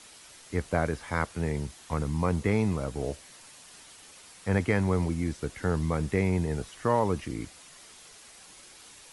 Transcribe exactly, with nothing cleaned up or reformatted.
if that is happening on a mundane level. And again, when we use the term mundane in astrology,